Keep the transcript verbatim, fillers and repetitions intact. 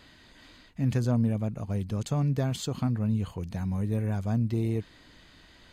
انتظار می رود آقای داتون در سخنرانی خود در مورد روند